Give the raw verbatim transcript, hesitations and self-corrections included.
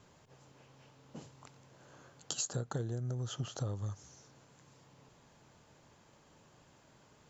киста коленного сустава